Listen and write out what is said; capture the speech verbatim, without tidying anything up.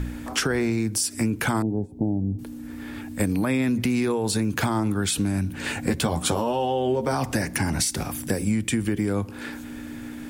trades and congressmen and land deals and congressmen. It talks all about that kind of stuff, that YouTube video.